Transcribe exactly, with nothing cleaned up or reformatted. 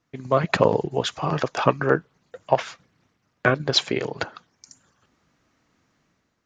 Saint Michael was part of the hundred of Andesfield.